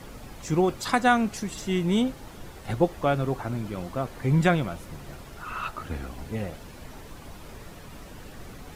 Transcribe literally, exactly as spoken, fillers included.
주로 차장 출신이 대법관으로 가는 경우가 굉장히 많습니다. 아, 그래요? 예.